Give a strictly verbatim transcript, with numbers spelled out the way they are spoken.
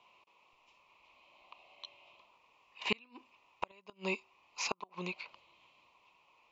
фильм преданный садовник.